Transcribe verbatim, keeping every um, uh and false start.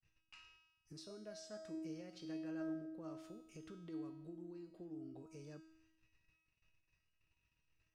Ensonda ssatu eya kiragala omukwafu etudde waggulu w'enkulungo eya